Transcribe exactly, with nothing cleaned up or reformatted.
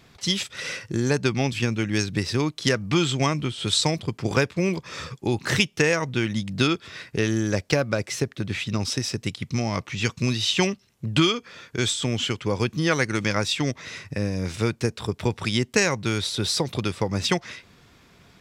La demande vient de l'U S B C O qui a besoin de ce centre pour répondre aux critères de Ligue deux. La C A B accepte de financer cet équipement à plusieurs conditions. Deux sont surtout à retenir. L'agglomération veut être propriétaire de ce centre de formation